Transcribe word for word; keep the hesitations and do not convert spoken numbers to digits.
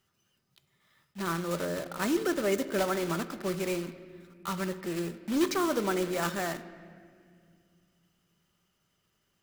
நான் ஒரு ஐம்பது வயது கிழவனை மணக்கப் போகிறேன். அவனுக்கு மூன்றாவது மனைவியாக